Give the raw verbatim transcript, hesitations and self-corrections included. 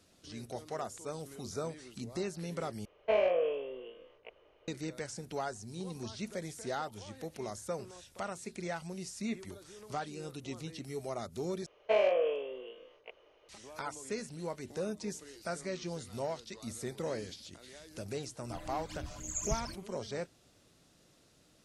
de incorporação, fusão e desmembramento. Prevê percentuais mínimos diferenciados de população para se criar município, variando de vinte mil moradores a seis mil habitantes das regiões Norte e Centro-Oeste. Também estão na pauta quatro projetos